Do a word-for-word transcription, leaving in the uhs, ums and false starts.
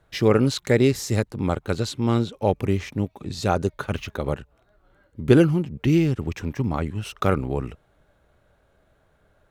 Insurance کَرِ صحت مرکزس منٛز آپریشنُک زیادٕ خرچہٕ کور۔ بلن ہُنٛد ڈیر وُچھُن چُھ مایوس کرن وول۔